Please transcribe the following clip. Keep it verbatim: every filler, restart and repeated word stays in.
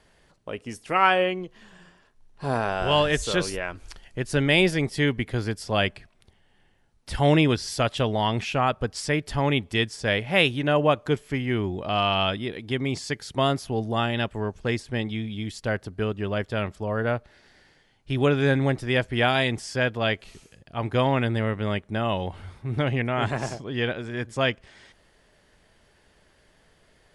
Like, he's trying. Well, it's so, just, yeah. It's amazing, too, because it's like, Tony was such a long shot, but say Tony did say, hey, you know what, good for you. Uh, you give me six months, we'll line up a replacement. You you start to build your life down in Florida. He would have then went to the F B I and said, like, I'm going, and they would have been like, no, no, you're not. You know, it's like,